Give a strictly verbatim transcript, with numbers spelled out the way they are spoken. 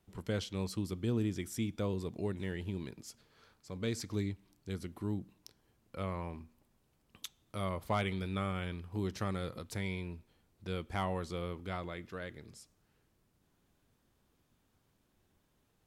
professionals whose abilities exceed those of ordinary humans. So basically, there's a group um, uh, fighting the Nine who are trying to obtain the powers of godlike dragons.